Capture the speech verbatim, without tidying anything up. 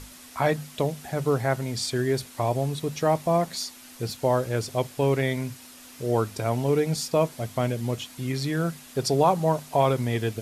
I don't ever have any serious problems with Dropbox as far as uploading or downloading stuff. I find it much easier. It's a lot more automated